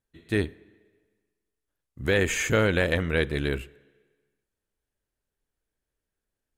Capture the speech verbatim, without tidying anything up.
Ve şöyle emredilir: